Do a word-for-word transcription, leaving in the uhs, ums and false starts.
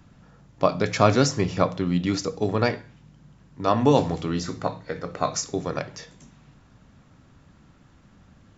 but the charges may help to reduce the overnight number of motorists who park at the parks overnight.